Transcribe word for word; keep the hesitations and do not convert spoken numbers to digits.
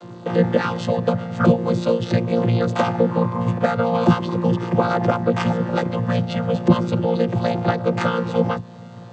And down on the floor was so sick and unstoppable. He battled all obstacles while I dropped the truth like the rich irresponsible. It flamed like the console.